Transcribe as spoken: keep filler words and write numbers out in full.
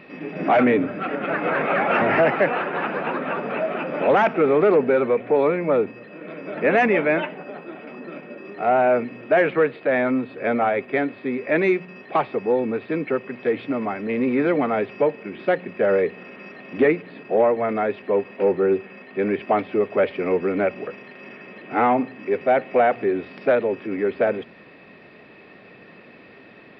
I mean... well, that was a little bit of a pulling, but in any event, uh, there's where it stands, and I can't see any possible misinterpretation of my meaning, either when I spoke to Secretary Gates or when I spoke over in response to a question over the network. Now, if that flap is settled to your satisfaction,